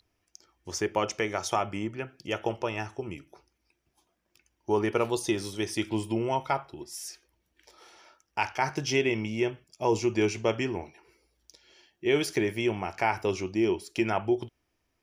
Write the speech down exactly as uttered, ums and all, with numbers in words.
Você pode pegar sua Bíblia e acompanhar comigo. Vou ler para vocês os versículos do um ao quatorze. A carta de Jeremias aos judeus de Babilônia. Eu escrevi uma carta aos judeus que Nabucodonosor